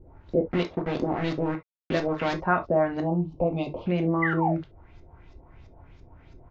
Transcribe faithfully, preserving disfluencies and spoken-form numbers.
It literally got any more levels right up there, and then gave me a clean mind.